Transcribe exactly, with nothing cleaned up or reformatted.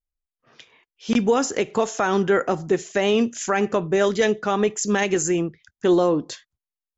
He was a co-founder of the famed Franco-Belgian comics magazine "Pilote".